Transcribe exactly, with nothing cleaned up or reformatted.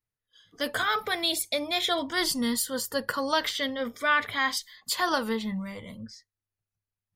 The company's initial business was the collection of broadcast television ratings.